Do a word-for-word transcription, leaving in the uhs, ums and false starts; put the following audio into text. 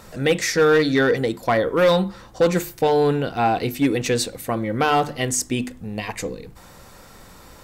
Make sure you're in a quiet room. Hold your phone uh, a few inches from your mouth and speak naturally.